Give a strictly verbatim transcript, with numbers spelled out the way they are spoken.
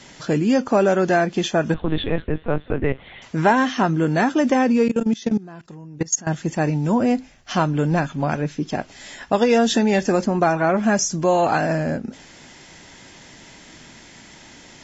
داخلی کالا رو در کشور به خودش اختصاص داده و حمل و نقل دریایی رو میشه مقرون به صرفه ترین نوع حمل و نقل معرفی کرد. آقای هاشمی ارتباطمون برقرار هست با